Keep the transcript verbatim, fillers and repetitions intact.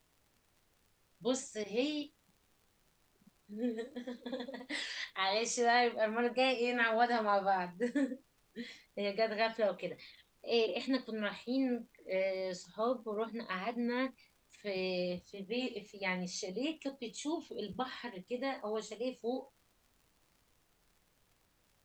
بص هي. معلش بقى، يبقى المرة الجاية ايه نعوضها مع بعض. هي جت غفلة وكده. إيه، احنا كنا رايحين إيه صحاب، ورحنا قعدنا في في بي في يعني الشاليه، كنت تشوف البحر كده، هو شاليه فوق.